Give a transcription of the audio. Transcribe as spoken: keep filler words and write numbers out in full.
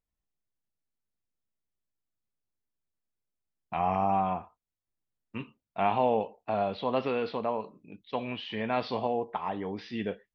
啊，嗯，然后呃，说到这，说到中学那时候打游戏的，